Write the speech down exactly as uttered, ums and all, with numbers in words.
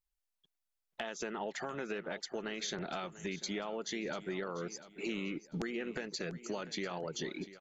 As an alternative explanation of the geology of the Earth, he reinvented flood geology.